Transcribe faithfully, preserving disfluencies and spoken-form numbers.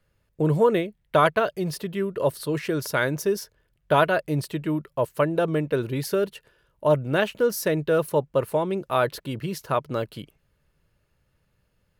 उन्होंने Tata institute of social sciences, Tata institute of fundamental research और national centre for performing arts की भी स्थापना की।